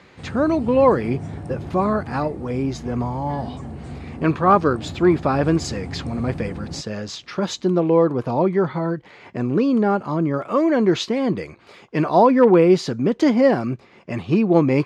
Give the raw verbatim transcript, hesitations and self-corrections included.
eternal glory that far outweighs them all. In Proverbs three, five, and six, one of my favorites says, "Trust in the Lord with all your heart, and lean not on your own understanding. In all your ways submit to Him, and He will make